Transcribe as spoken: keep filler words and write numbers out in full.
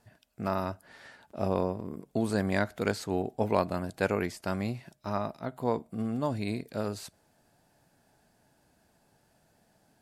na územiach, ktoré sú ovládané teroristami, a ako mnohí z